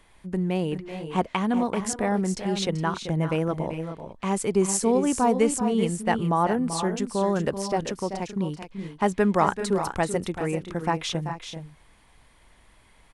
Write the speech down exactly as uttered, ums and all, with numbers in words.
been made had animal experimentation not been available, as it is solely by this means that modern surgical and obstetrical technique has been brought to its present degree of perfection.